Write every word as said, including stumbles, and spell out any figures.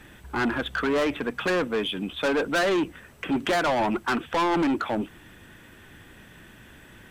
and has created a clear vision so that they can get on and farm in confidence